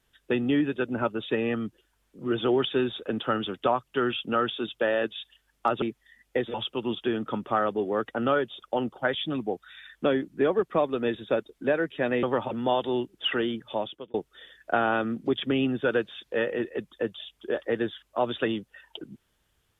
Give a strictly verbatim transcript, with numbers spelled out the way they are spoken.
They knew they didn't have the same resources in terms of doctors, nurses, beds, as is hospitals doing comparable work. And now it's unquestionable. Now, the other problem is, is that Letterkenny never had a Model three hospital, um, which means that it's it, it, it's it is obviously